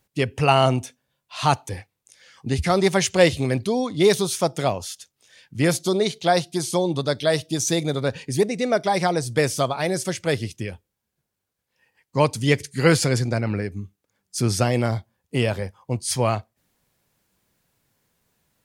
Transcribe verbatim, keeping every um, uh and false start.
geplant hatte. Und ich kann dir versprechen, wenn du Jesus vertraust, wirst du nicht gleich gesund oder gleich gesegnet oder es wird nicht immer gleich alles besser, aber eines verspreche ich dir. Gott wirkt Größeres in deinem Leben zu seiner Ehre und zwar